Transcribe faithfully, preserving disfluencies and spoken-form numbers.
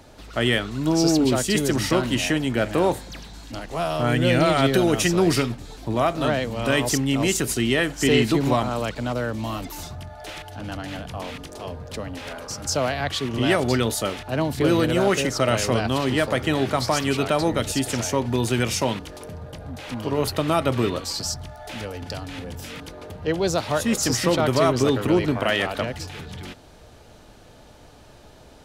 А я, ну, System Shock еще не готов. А, не, а, ты очень нужен. Ладно, дайте мне месяц, и я перейду к вам. И я уволился. Было не очень хорошо, но я покинул компанию до того, как System Shock был завершен. Просто надо было. System Shock два был трудным проектом.